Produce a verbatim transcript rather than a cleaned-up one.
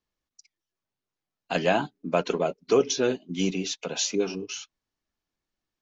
Allà va trobar dotze lliris preciosos.